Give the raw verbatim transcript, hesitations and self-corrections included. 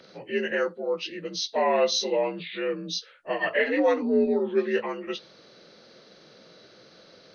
in airports, even spas, salons, gyms, uh, anyone who really understands